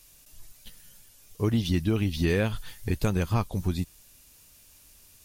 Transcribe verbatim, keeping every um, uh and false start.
Olivier Derivière est un des rares compositeurs